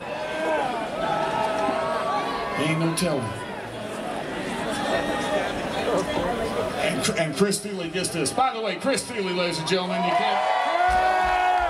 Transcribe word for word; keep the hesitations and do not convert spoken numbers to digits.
Ain't no telling. And, and Chris Thile gets this. By the way, Chris Thile, ladies and gentlemen, you can't...